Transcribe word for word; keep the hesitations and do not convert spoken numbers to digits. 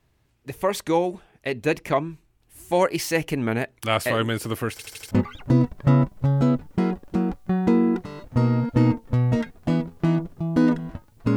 The first goal, it did come, forty-second minute. Last five it, minutes of the first.